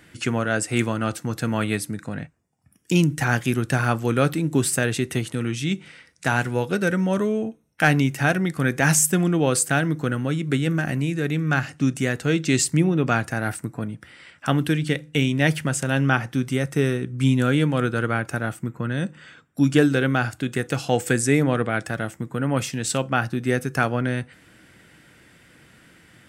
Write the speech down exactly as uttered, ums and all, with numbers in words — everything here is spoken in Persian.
که ما رو از حیوانات متمایز میکنه. این تغییر و تحولات، این گسترش تکنولوژی در واقع داره ما رو غنی‌تر میکنه، دستمون رو بازتر میکنه. ما به یه معنی داریم محدودیت‌های جسمیمون رو برطرف میکنیم. همونطوری که عینک مثلا محدودیت بینایی ما رو داره برطرف میکنه، گوگل داره محدودیت حافظه ما رو برطرف میکنه، ماشین حساب محدودیت توان